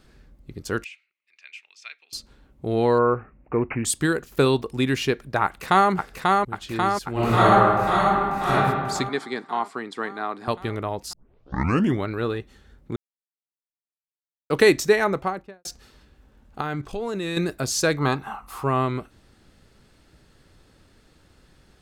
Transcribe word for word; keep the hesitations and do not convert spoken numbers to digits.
You can search Intentional Disciples or go to spirit filled leadership dot com, which is one of our significant offerings right now to help young adults, or anyone really. Okay, today on the podcast, I'm pulling in a segment from